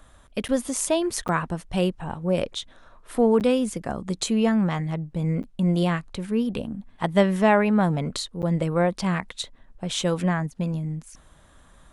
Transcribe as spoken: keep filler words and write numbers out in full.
It was the same scrap of paper which, four days ago, the two young men had been in the act of reading, at the very moment when they were attacked by Chauvelin's minions.